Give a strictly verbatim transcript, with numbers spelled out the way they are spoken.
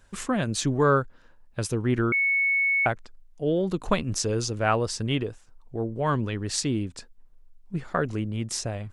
friends who were, as the reader fact, old acquaintances of Alice and Edith, were warmly received, we hardly need say.